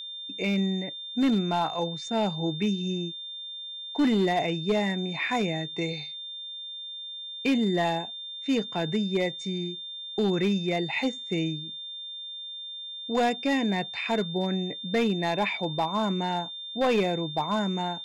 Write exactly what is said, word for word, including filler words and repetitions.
مما أوصاه به كل أيام حياته، إلا في قضية أوريا الحثي. وكانت حرب بين رحبعام ويربعام